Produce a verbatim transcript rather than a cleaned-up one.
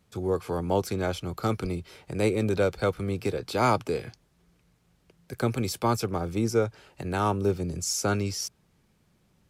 to work for a multinational company, and they ended up helping me get a job there. The company sponsored my visa, and now I'm living in sunny